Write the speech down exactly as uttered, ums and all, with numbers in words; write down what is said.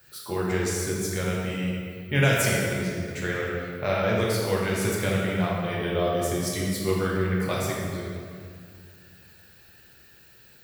It's gorgeous. It's gonna be, you're not seeing it, you're seeing the trailer. Uh, it looks gorgeous. It's gonna be nominated, obviously. Steven Spielberg doing a classic